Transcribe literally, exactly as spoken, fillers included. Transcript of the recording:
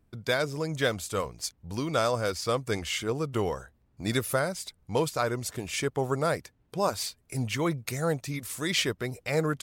Dazzling gemstones. Blue Nile has something she'll adore. Need it fast? Most items can ship overnight. Plus, enjoy guaranteed free shipping and return.